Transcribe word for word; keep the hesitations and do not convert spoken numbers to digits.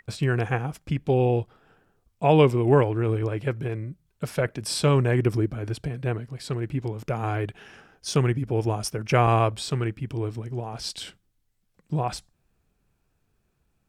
last year and a half, people all over the world really like have been affected so negatively by this pandemic. Like so many people have died, so many people have lost their jobs, so many people have like lost, lost